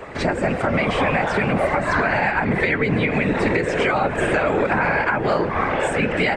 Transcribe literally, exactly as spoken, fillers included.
Just information, as you know, as well, I'm very new into this job, so uh, I will seek the